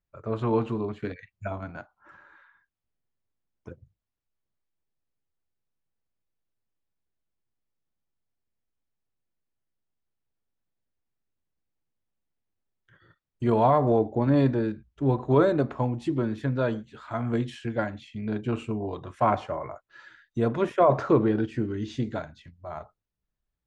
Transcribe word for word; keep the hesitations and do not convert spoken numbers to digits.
呃都是我主动去联系他们的。对，有啊，我国内的我国内的朋友基本现在还维持感情的，就是我的发小了，也不需要特别的去维系感情吧。